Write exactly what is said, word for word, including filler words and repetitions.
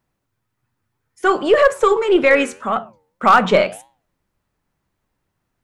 So you have so many various pro projects.